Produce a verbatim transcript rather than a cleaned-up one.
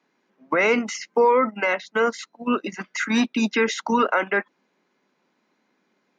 Waynesford National School is a three-teacher school under